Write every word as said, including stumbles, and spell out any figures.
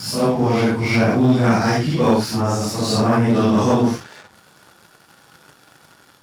Sokół rzekł, że ulga i p box ma zastosowanie do dochodów